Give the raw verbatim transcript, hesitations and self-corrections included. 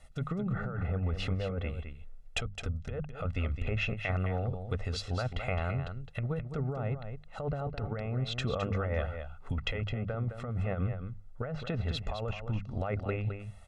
The groom heard him with humility, took the bit of the impatient animal with his left hand, and with the right held out the reins to Andrea, who, taking them from him, rested his polished boot lightly